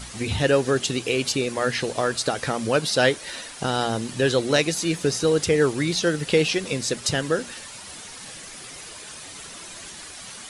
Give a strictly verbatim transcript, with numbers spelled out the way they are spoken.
If you head over to the A T A Martial Arts dot com website, um, there's a Legacy Facilitator recertification in September.